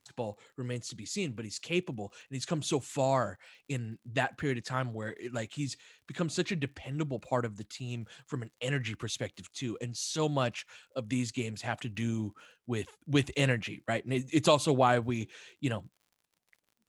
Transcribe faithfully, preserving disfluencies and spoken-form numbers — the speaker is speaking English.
basketball remains to be seen, but he's capable and he's come so far in that period of time where it, like he's become such a dependable part of the team from an energy perspective too. And so much of these games have to do with, with energy, right? And it, it's also why we, you know,